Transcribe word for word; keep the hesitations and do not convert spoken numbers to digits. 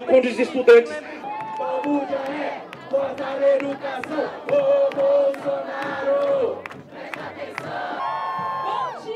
com os estudantes. Como já é, força da educação, ô Bolsonaro! Presta atenção!